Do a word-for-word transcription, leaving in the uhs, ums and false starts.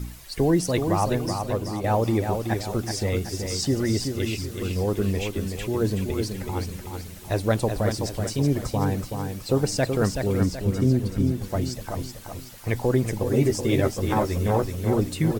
Stories like Robin's are the reality of what experts say is a serious issue for northern Michigan's tourism-based economy. As rental prices continue to climb, service sector employees continue to be priced out. And according to the latest data from Housing North, nearly two